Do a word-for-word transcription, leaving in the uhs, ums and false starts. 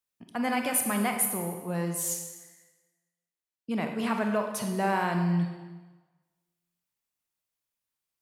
And then I guess my next thought was, you know, we have a lot to learn